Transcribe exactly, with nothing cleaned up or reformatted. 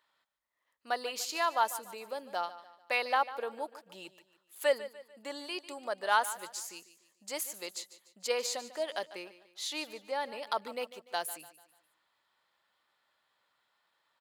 Malaysia Vasudevan ਦਾ ਪਹਿਲਾ ਪ੍ਰਮੁੱਖ ਗੀਤ ਫ਼ਿਲਮ ਦਿੱਲੀ ਟੂ ਮਦਰਾਸ ਵਿੱਚ ਸੀ, ਜਿਸ ਵਿੱਚ ਜੈਸ਼ੰਕਰ ਅਤੇ ਸ਼੍ਰੀਵਿਦਿਆ ਨੇ ਅਭਿਨੈ ਕੀਤਾ ਸੀ।